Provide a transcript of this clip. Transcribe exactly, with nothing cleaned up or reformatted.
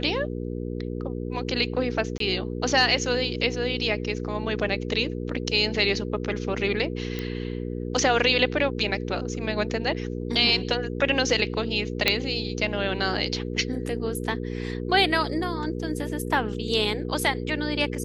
como que le cogí fastidio. O sea, eso, di- eso diría que es como muy buena actriz, porque en serio su papel fue horrible. O sea, horrible, pero bien actuado, si me hago entender. Eh, Ujú. entonces, pero no sé, le cogí estrés y ya no veo nada de ella. ¿No te gusta? Bueno, no, entonces está bien. O sea, yo no diría que